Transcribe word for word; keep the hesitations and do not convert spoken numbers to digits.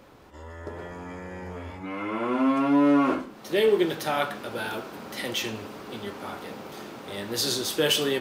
Today we're going to talk about tension in your pocket, and this is especially